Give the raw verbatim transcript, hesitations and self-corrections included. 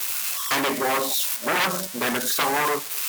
and it was more than a sour